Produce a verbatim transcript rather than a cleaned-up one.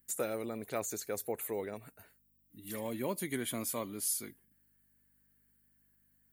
Det är väl den klassiska sportfrågan. Ja, jag tycker det känns alldeles